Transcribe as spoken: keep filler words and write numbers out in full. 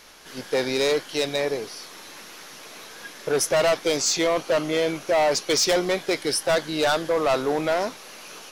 y te diré quién eres. Prestar atención también, especialmente que está guiando la luna,